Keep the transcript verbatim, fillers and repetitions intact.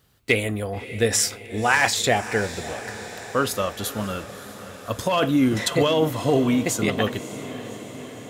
Daniel, this last chapter of the book. First off, just want to applaud you. twelve whole weeks in yeah. the book.